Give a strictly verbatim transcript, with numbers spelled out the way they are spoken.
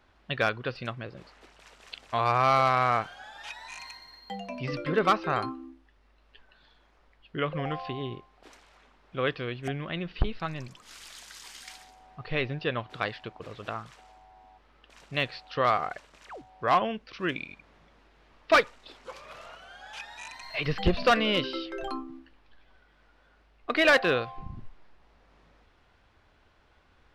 Egal, gut, dass hier noch mehr sind. Ah. Dieses blöde Wasser. Ich will doch nur eine Fee. Leute, ich will nur eine Fee fangen. Okay, sind ja noch drei Stück oder so da. Next try. Round three. Fight! Ey, das gibt's doch nicht. Okay, Leute.